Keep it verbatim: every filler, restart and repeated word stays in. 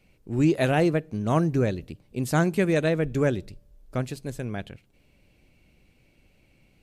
we arrive at non-duality. In Sankhya, we arrive at duality, consciousness and matter.